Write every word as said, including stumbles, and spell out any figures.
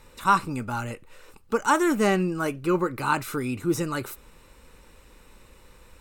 talking about it. But other than, like, Gilbert Gottfried, who's in, like,